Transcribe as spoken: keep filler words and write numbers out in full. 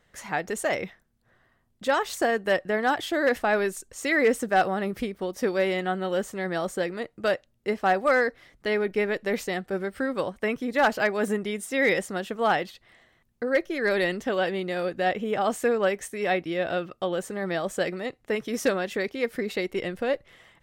had to say. Josh said that they're not sure if I was serious about wanting people to weigh in on the listener mail segment, but if I were, they would give it their stamp of approval. Thank you, Josh. I was indeed serious. Much obliged. Ricky wrote in to let me know that he also likes the idea of a listener mail segment. Thank you so much, Ricky. Appreciate the input.